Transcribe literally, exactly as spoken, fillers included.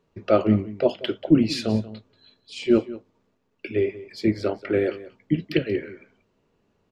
et par une porte coulissante sur les exemplaires ultérieurs.